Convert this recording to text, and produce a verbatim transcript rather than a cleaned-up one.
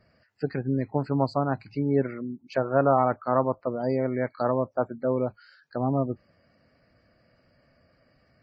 فكرة إن يكون في مصانع كتير شغالة على الكهرباء الطبيعية اللي هي الكهرباء بتاعة الدولة، كمان